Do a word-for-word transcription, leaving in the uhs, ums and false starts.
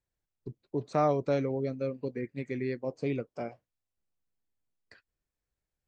उत- उत्साह होता है लोगों के अंदर उनको देखने के लिए, बहुत सही लगता है।